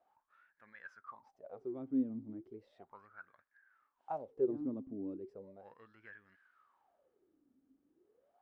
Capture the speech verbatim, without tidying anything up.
de är så konstiga. Alltså varför är de såna här klyschor på sig själva? Alltid de ska hålla på och liksom ligga runt.